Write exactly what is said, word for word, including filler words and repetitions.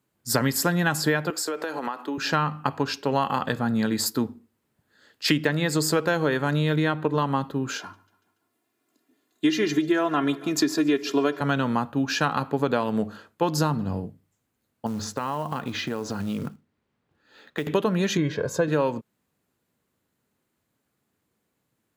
Zamyslenie na sviatok svätého Matúša, apoštola a evangelistu. Čítanie zo svätého evanjelia podľa Matúša. Ježiš videl na mytnici sedieť človeka menom Matúša a povedal mu: Poď za mnou. On vstal a išiel za ním. Keď potom Ježiš sedel v